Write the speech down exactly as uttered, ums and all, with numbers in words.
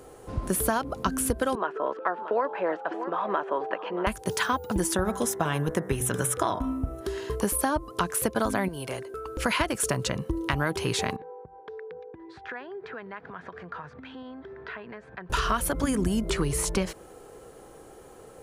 The sub-occipital muscles are four pairs of small muscles that connect the top of the cervical spine with the base of the skull. The sub-occipitals are needed for head extension and rotation. Strain to a neck muscle can cause pain, tightness, and possibly lead to a stiff